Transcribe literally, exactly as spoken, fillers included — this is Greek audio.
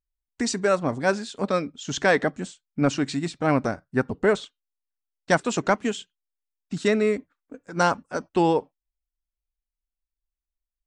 τι συμπέρασμα βγάζεις όταν σου σκάει κάποιος να σου εξηγήσει πράγματα για το πέος και αυτός ο κάποιος τυχαίνει να το